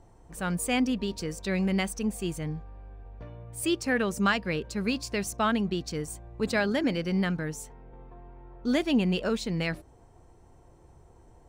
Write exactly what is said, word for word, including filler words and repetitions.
on sandy beaches during the nesting season. Sea turtles migrate to reach their spawning beaches, which are limited in numbers. Living in the ocean therefore